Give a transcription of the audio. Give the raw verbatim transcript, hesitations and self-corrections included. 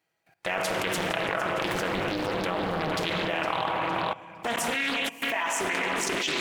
That's what gets me out of here, because I think people don't get that on. That's a fascinating distinction